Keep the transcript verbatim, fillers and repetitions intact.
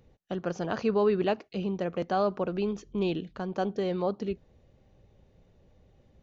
El personaje Bobby Black es interpretado por Vince Neil, cantante de Mötley Crüe.